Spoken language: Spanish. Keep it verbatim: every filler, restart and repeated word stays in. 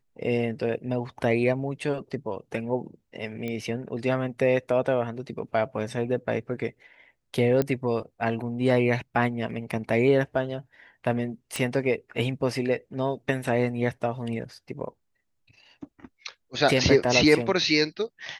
Eh, entonces me gustaría mucho, tipo, tengo en mi visión, últimamente he estado trabajando tipo para poder salir del país porque quiero tipo algún día ir a España, me encantaría ir a España. También siento que es imposible no pensar en ir a Estados Unidos, tipo, O sea, siempre cie- está la cien opción. por ciento